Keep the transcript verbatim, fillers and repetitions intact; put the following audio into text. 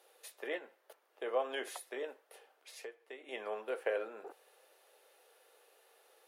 Strint. Det var nustrint. Sett det innunder fellen.